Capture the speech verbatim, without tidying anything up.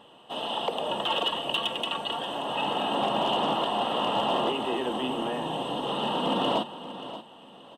Hate to hit a beaten man.